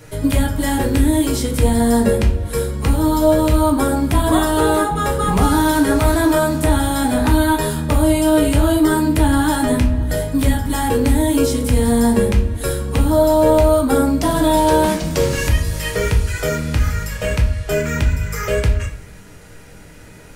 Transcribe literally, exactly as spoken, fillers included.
Gaplarni eshitgani, oh Montana, mana mana Montana, oy oy oy Montana. Gaplarni eshitgani, oh Montana.